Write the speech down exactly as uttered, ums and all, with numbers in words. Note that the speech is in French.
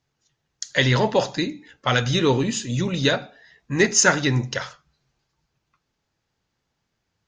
Elle est remportée par la Biélorusse Yulia Netsarenka.